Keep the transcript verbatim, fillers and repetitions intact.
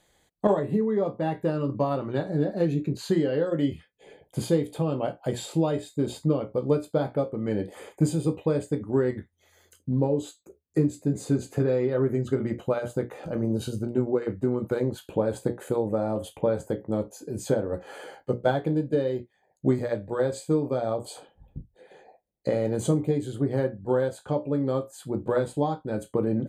All right, here we are back down on the bottom. And, and as you can see, I already, to save time, I, I sliced this nut. But let's back up a minute. This is a plastic rig. Most instances today, everything's going to be plastic. I mean, this is the new way of doing things. Plastic fill valves, plastic nuts, et cetera. But back in the day, we had brass fill valves. And in some cases, we had brass coupling nuts with brass lock nuts. But in